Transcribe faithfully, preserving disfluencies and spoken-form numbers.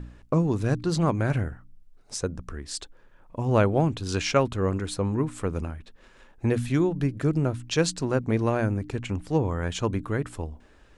"Oh, that does not matter," said the priest. "All I want is a shelter under some roof for the night, and if you will be good enough just to let me lie on the kitchen floor, I shall be grateful."